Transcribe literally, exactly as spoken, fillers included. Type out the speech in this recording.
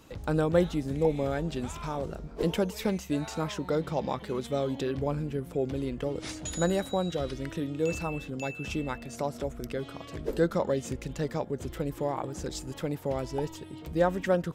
and they were made using normal engines to power them. In twenty twenty, the international go-kart market was valued at one hundred four million dollars. Many F one drivers, including Lewis Hamilton and Michael Schumacher, started off with go-karting. Go-kart races can take upwards of twenty-four hours, such as the twenty-four hours of Italy. The average rental